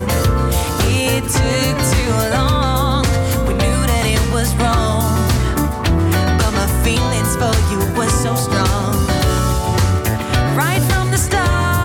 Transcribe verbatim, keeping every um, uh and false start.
It took too long. We knew that it was wrong, but my feelings for you were so strong. Right from the start.